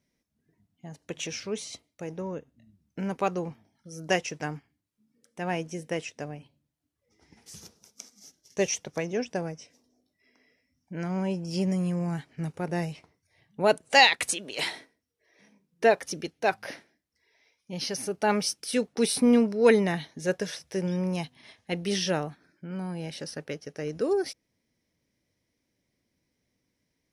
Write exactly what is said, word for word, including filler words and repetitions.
Сейчас почешусь, пойду нападу, сдачу дам. Давай, иди сдачу давай. Сдачу-то пойдешь давать? Ну, иди на него, нападай. Вот так тебе. Так тебе, так. Я сейчас отомстю, кусню больно за то, что ты меня обижал. Ну, я сейчас опять отойду.